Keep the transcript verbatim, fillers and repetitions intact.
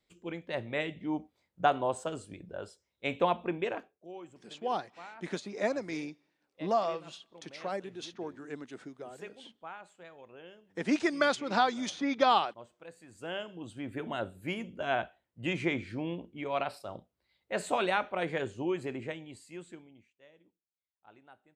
por intermédio das nossas vidas. Então a primeira coisa, o primeiro Why? Passo, because the enemy loves to try to distort your image of who God is. If he can mess with how you see God, nós precisamos viver uma vida de jejum e oração. É só olhar para Jesus, ele já inicia o seu ministério ali na tentativa.